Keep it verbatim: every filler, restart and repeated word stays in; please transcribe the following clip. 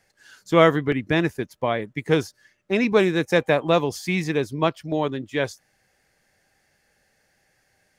So everybody benefits by it, because anybody that's at that level sees it as much more than just